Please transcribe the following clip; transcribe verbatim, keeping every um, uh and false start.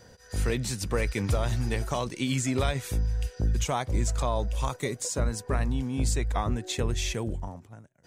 Frigid's breaking down. They're called Easy Life. The track is called Pockets and it's brand new music on the chillest show on planet Earth.